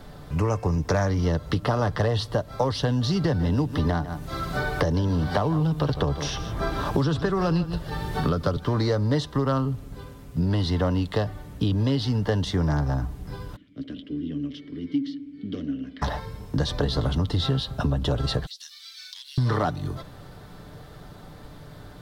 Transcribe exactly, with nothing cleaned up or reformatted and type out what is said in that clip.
dur la contrària, picar la cresta o senzillament opinar, tenim taula per tots. Us espero a la nit, la tertúlia més plural, més irònica i més intencionada. La tertúlia on els polítics donen la cara. Després de les notícies, amb en Jordi Sacristán. Ràdio.